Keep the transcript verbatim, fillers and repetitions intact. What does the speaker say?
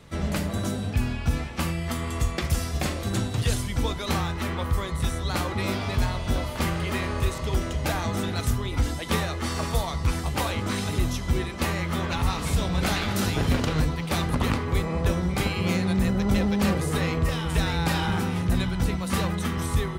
Yes, we bug a lot and my friends is loud in, and I'm more freaky than Disco two thousand. I scream, I yell, I bark, I bite, I hit you with an egg on a hot summer night. I never let the cops get wind of me, and I never, ever, ever say die. I never take myself too serious.